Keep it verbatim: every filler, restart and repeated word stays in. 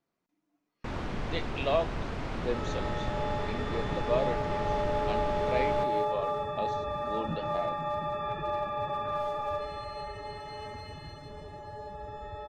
They lock themselves in their laboratories and try to evolve as old had.